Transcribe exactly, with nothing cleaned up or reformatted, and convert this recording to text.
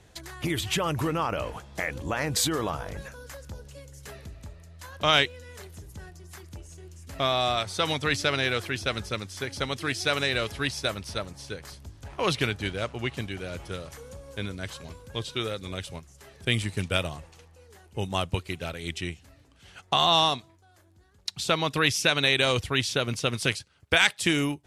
Here's John Granato and Lance Zierlein. All right. Uh, seven one three, seven eight zero, three seven seven six. seven one three, seven eight zero, three seven seven six. I was going to do that, but we can do that uh, in the next one. Let's do that in the next one. Things you can bet on. Oh, my bookie dot a g. Um, seven one three, seven eight zero, three seven seven six. Back to